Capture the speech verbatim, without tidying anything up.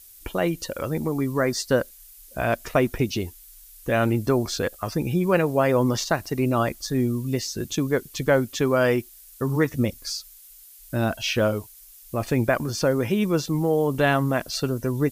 Plato, I think when we raced at uh, Clay Pigeon down in Dorset, I think he went away on the Saturday night to listen to go to go to a, a Rhythmics uh, show. I think that was so he was more down that sort of the